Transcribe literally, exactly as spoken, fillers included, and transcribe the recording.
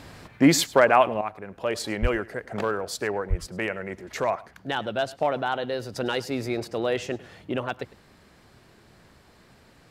These spread out and lock it in place so you know your converter will stay where it needs to be underneath your truck. Now, the best part about it is it's a nice, easy installation. You don't have to